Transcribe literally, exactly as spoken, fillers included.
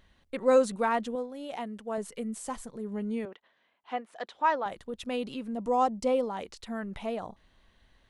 It rose gradually and was incessantly renewed, hence a twilight which made even the broad daylight turn pale.